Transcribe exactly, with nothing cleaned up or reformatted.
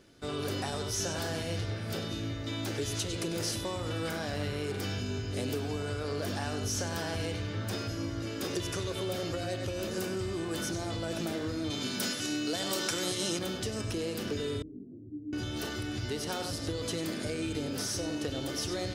Outside is taking us for a ride, and the world outside is colorful and bright, but ooh, it's not like my room. Lamel green and Duke blue. This house is built in eight and something, and what's rent